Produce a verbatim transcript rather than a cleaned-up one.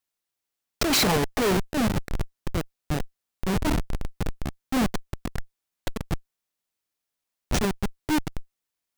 这首对